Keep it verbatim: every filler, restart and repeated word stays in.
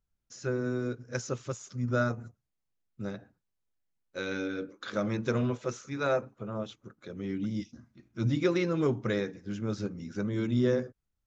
essa, essa facilidade, né? Uh, porque realmente era uma facilidade para nós, porque a maioria, eu digo ali no meu prédio, dos meus amigos, a maioria